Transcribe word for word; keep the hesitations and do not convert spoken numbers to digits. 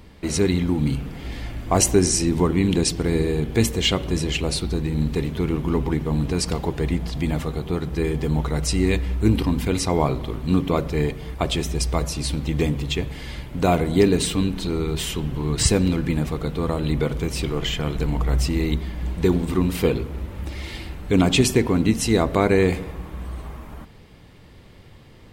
Realizării lumii. Astăzi vorbim despre peste șaptezeci la sută din teritoriul globului pământesc acoperit binefăcător de democrație într-un fel sau altul. Nu toate aceste spații sunt identice, dar ele sunt sub semnul binefăcător al libertăților și al democrației de vreun fel. În aceste condiții apare